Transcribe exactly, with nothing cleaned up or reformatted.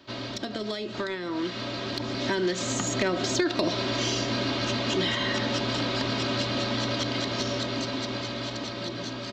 of the light brown on the scalp circle.